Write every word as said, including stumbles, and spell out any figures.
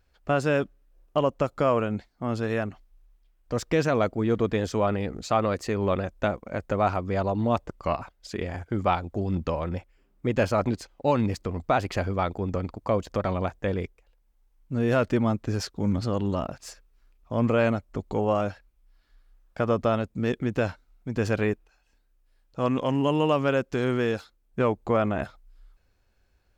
pääsee aloittaa kauden, on se hieno. Tuossa kesällä, kun jututin sua, niin sanoit silloin, että, että vähän vielä on matkaa siihen hyvään kuntoon. Niin miten sä oot nyt onnistunut? Pääsitkö sä hyvään kuntoon, kun kausi todella lähtee liikkeelle? No ihan timanttisessa kunnossa ollaan. Et on reenattu kovaa ja katsotaan nyt, mi- mitä, miten se riittää. On, on, ollaan vedetty hyvin ja joukkueena ja